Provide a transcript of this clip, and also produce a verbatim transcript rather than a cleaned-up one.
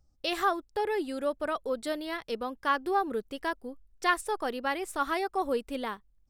ଏହା ଉତ୍ତର ୟୁରୋପର ଓଜନିଆ ଏବଂ କାଦୁଆ ମୃତ୍ତିକାକୁ ଚାଷ କରିବାରେ ସହାୟକ ହୋଇଥିଲା ।